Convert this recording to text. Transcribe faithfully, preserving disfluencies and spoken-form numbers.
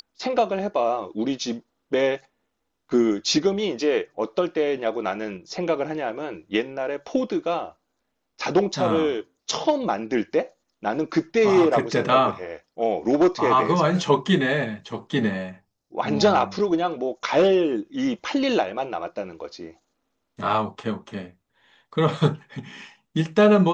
생각을 해봐. 우리 집에 그 지금이 이제 어떨 때냐고 나는 생각을 하냐면 옛날에 포드가 자동차를 어. 처음 만들 때 나는 아, 그때라고 그때다. 생각을 해. 어, 로버트에 아, 그거 대해서. 완전 적기네. 적기네. 완전 어. 앞으로 그냥 뭐 갈, 이 팔릴 날만 남았다는 거지. 아, 오케이, 오케이. 그럼 일단은 뭐